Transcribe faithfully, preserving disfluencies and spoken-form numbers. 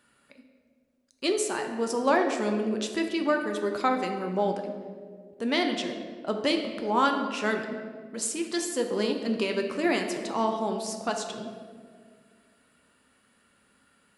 Inside was a large room in which fifty workers were carving or molding. The manager, a big blonde German, received us civilly and gave a clear answer to all Holmes' questions.